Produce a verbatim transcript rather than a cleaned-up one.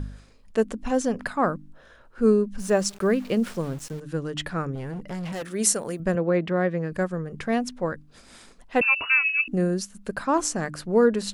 that the peasant Karp, who possessed great influence in the village commune and had recently been away driving a government transport, had news that the Cossacks were destroying